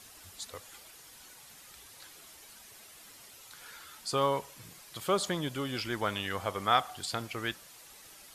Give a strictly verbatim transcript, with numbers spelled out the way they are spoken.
stuff. So the first thing you do usually when you have a map, you center it,